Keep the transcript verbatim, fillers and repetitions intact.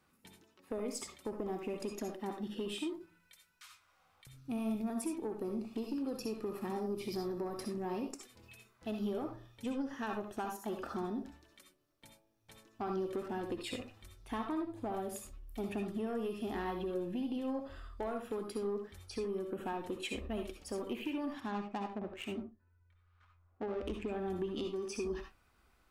First, open up your TikTok application. And once you've opened, you can go to your profile, which is on the bottom right. And here, you will have a plus icon on your profile picture. Tap on the plus, and from here you can add your video or photo to your profile picture, right? So if you don't have that option, or if you are not being able to